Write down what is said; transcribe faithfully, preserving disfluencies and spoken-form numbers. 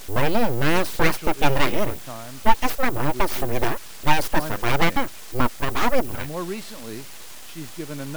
मैले नयाँ स्वास्थ्य केन्द्र हेरेँ र यसमा भएका सुविधा र यसका सफाइबाट म प्रभावित भएँ।